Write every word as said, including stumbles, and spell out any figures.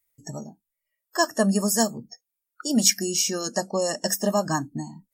Как там его зовут? Имечко еще такое экстравагантное.